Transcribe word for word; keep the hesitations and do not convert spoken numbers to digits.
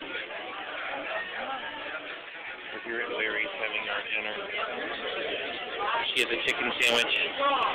We're here at Larry's having our dinner. She has a chicken sandwich.